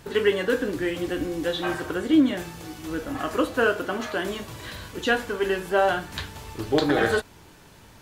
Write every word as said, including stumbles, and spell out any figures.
Употребление допинга и не, даже не за подозрение в этом, а просто потому, что они участвовали за... Сборную.